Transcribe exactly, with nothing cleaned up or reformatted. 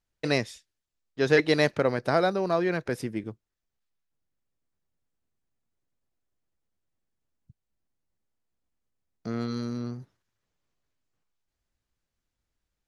quién es. Yo sé quién es, pero me estás hablando de un audio en específico. Mm,